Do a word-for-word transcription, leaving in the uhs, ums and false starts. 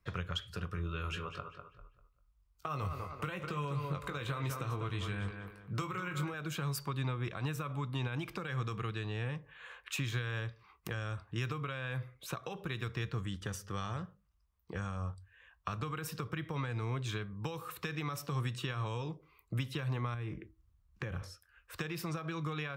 prekážky, ktoré prídu do jeho života. Áno, preto napríklad aj žalmista hovorí, že dobroreč moja duša Hospodinovi a nezabudni na niektorého dobrodenie, čiže je dobré sa oprieť o tieto víťazstvá a dobre si to pripomenúť, že Boh vtedy ma z toho vytiahol, vytiahnem aj teraz. Vtedy som zabil Goliáta,